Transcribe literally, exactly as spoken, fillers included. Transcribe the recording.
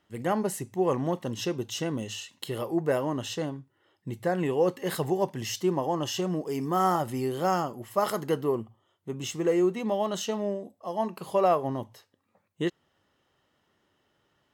וגם בסיפור על מות אנשי בית שמש, כי ראו בארון השם, ניתן לראות איך עבור הפלישתים ארון השם הוא אימה ויראה ופחד גדול, ובשביל היהודים ארון השם הוא ארון ככל הארונות. יש...